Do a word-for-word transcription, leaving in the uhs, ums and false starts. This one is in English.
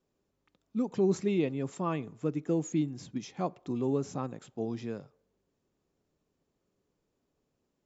Look closely and you'll find vertical fins which help to lower sun exposure.